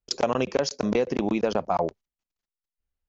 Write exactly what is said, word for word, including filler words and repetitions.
canòniques també atribuïdes a Pau.